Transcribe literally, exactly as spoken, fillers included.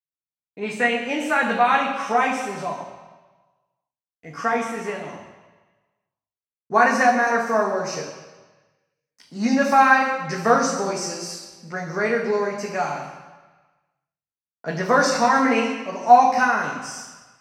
And he's saying inside the body, Christ is all. And Christ is in all. Why does that matter for our worship? Unified, diverse voices bring greater glory to God. A diverse harmony of all kinds